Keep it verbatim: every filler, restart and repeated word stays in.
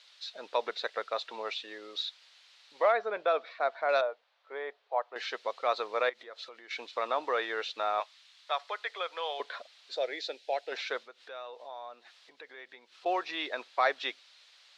and public sector customers use. Verizon and Dell have had a great partnership across a variety of solutions for a number of years now. Of particular note is our recent partnership with Dell on integrating four G and five G